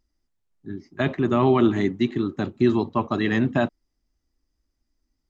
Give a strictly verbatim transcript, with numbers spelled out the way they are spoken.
الاكل ده هو اللي هيديك التركيز والطاقه دي، لان انت